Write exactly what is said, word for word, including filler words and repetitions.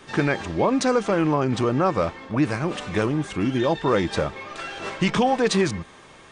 connect one telephone line to another without going through the operator. He called it his